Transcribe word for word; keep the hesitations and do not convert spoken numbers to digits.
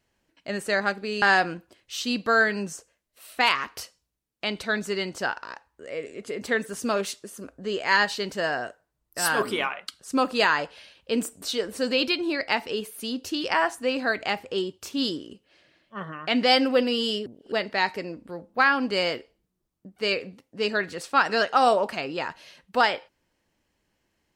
in the Sarah Huckabee, um, she burns fat and turns it into, uh, it, it turns the smoke, the ash into um, smoky eye. Smoky eye. And she, so they didn't hear F A C T S, they heard F A T. Uh-huh. And then when we went back and rewound it, they they heard it just fine. They're like, oh, okay, yeah. But